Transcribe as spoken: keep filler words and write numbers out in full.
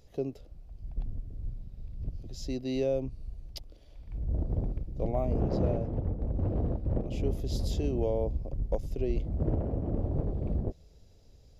And you can see the um, the lines there. I'm not sure if it's two or or three.